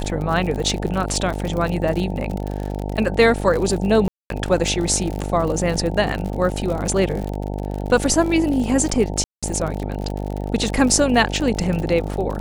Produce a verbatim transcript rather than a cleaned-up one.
to remind her that she could not start for Joigny that evening, and that therefore it was of no moment whether she received Farlow's answer then, or a few hours later. But for some reason he hesitated to use this argument, which had come so naturally to him the day before.